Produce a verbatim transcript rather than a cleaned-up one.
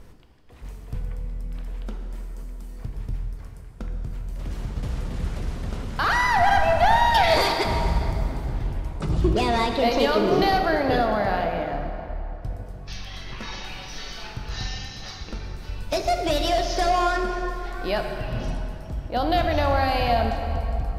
Yeah, I can and take you'll never know where I am. Is the video still on? Yep. You'll never know where I am.